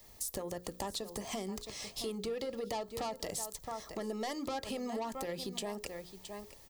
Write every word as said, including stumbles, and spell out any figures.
Still at the touch of the hand, he endured it without protest. When the man brought him water, he drank